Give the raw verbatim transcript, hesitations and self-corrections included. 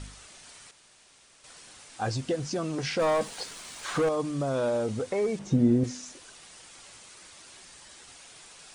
As you can see on the shot, from uh, the eighties,